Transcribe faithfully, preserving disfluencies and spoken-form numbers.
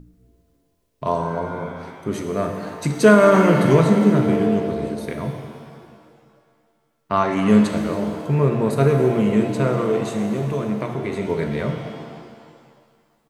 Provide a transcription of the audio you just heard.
아 그러시구나. 직장을 들어가신 지는 한 몇 년 정도 되셨어요? 아 이 년 차요? 그러면 뭐 사대 보험을 이 년 차이시면 이 년 동안 받고 계신 거겠네요?